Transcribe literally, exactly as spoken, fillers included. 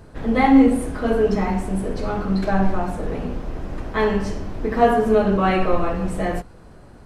And then his cousin texts and said, do you want to come to Belfast with me? And because there's another boy going, he says,